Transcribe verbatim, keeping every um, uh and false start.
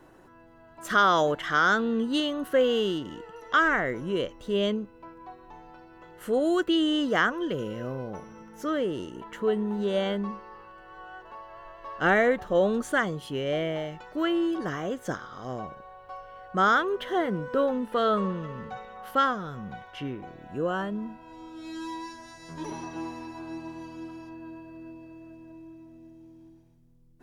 草长莺飞二月天，拂堤杨柳醉春烟。儿童散学归来早，忙趁东风放纸鸢。